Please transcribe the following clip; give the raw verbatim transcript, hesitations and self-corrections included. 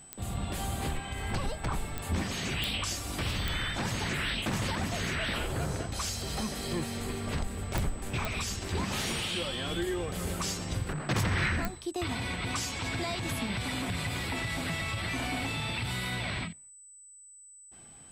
やるようだ。本気ではないですね。